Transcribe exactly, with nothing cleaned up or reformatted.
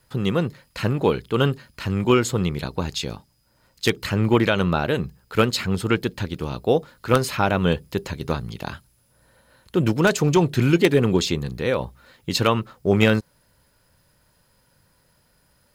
손님은 단골 또는 단골 손님이라고 하지요. 즉 단골이라는 말은 그런 장소를 뜻하기도 하고 그런 사람을 뜻하기도 합니다. 또 누구나 종종 들르게 되는 곳이 있는데요. 이처럼 오면